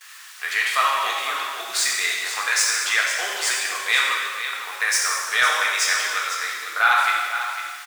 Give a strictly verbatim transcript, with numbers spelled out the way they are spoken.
Pra gente falar um pouquinho do Pulse Day, que acontece no dia onze de novembro, acontece na Unvel, uma iniciativa da cidade de Braf.